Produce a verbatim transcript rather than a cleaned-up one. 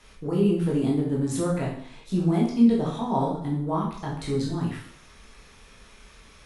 Waiting for the end of the mazurka, he went into the hall and walked up to his wife.